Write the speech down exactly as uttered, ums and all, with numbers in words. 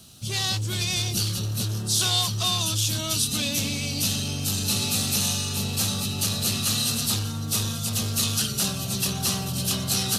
Can't drink, so ocean spray.